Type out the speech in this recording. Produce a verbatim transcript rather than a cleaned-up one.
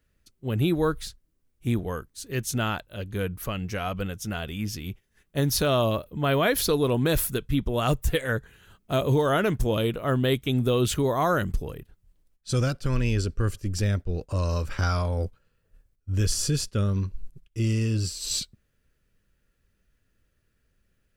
when he works, he works. It's not a good, fun job, and it's not easy. And so my wife's a little miffed that people out there uh, who are unemployed are making those who are employed. So that, Tony, is a perfect example of how the system is